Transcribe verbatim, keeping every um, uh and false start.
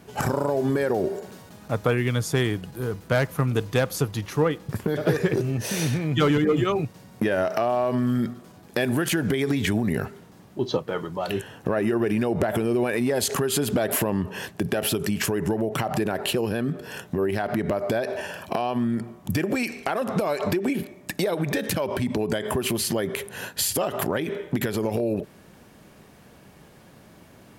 Romero. I thought you were gonna say uh, back from the depths of Detroit. yo, yo, yo, yo. Yeah. Um, and Richard Bailey Junior What's up, everybody? All right, you already know. Back with another one. And yes, Chris is back from the depths of Detroit. RoboCop did not kill him. Very happy about that. Um, did we? I don't know. Did we? Yeah, we did tell people that Chris was like stuck, right? Because of the whole.